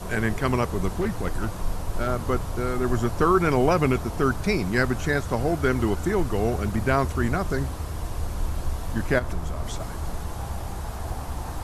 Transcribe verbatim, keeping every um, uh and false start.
and then coming up with a flea flicker. Uh, but uh, there was a third and eleven at the thirteen. You have a chance to hold them to a field goal and be down three nothing. Your captain's offside.